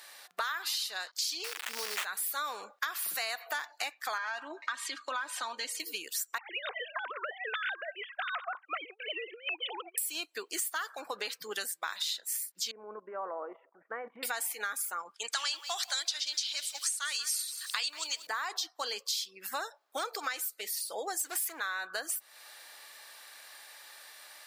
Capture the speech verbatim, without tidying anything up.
baixa de imunização afeta, é claro, a circulação desse vírus. O município está com coberturas baixas de imunobiológicos, né, de vacinação. Então é importante a gente reforçar isso. A imunidade coletiva, quanto mais pessoas vacinadas,